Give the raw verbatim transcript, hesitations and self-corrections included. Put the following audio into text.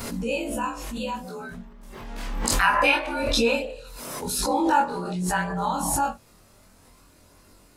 desafiador. Até porque os contadores, a nossa